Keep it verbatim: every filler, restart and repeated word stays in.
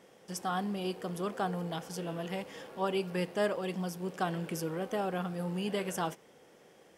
पाकिस्तान में एक कमज़ोर कानून नाफिज़ुल अमल है और एक बेहतर और एक मज़बूत कानून की ज़रूरत है और हमें उम्मीद है कि साफ